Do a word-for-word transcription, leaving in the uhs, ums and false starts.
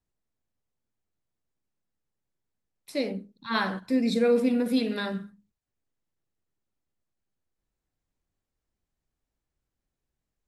Sì. Ah, tu dici proprio film film.